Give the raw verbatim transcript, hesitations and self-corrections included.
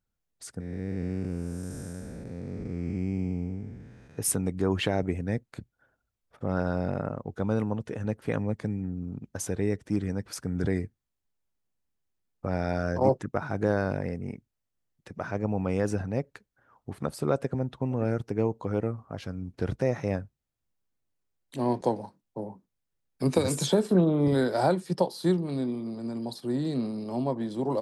بس كان تحس ان الجو شعبي هناك. ف... وكمان المناطق هناك في اماكن اثريه كتير هناك في اسكندريه. فدي اه بتبقى حاجه يعني، بتبقى حاجه مميزه هناك. وفي نفس الوقت كمان تكون غيرت جو القاهره عشان ترتاح يعني. اه طبعا طبعا. انت انت بس شايف ال- هل في تقصير من ال- من المصريين ان هم بيزوروا